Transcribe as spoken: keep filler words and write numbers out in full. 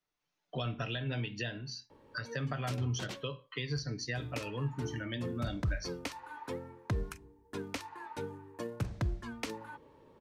Quan parlem de mitjans, estem parlant d'un sector que és essencial per al bon funcionament d'una democràcia.